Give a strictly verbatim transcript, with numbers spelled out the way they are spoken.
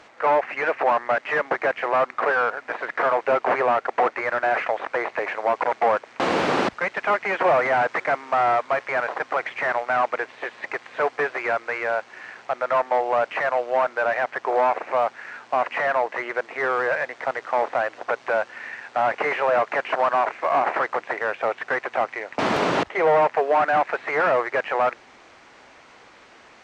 Golf Uniform, uh, Jim, we got you loud and clear. This is Colonel Doug Wheelock aboard the International Space Station. Welcome aboard. Great to talk to you as well. Yeah, I think I'm uh, might be on a Simplex channel now, but it's just gets so busy on the uh, on the normal uh, channel one that I have to go off uh, off channel to even hear any kind of call signs. But uh, uh, occasionally I'll catch one off off frequency here, so it's great to talk to you. Kilo Alpha One Alpha Sierra, we got you loud.